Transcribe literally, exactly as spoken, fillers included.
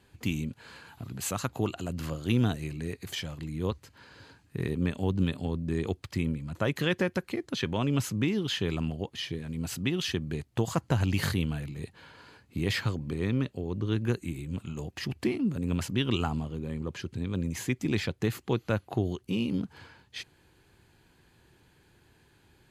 אבל בסך הכל על הדברים האלה אפשר להיות מאוד מאוד אופטימיים. אתה הקראת את הקטע שבו אני מסביר שלמור... שאני מסביר שבתוך התהליכים האלה יש הרבה מאוד רגעים לא פשוטים, ואני גם מסביר למה רגעים לא פשוטים, ואני ניסיתי לשתף פה את הקוראים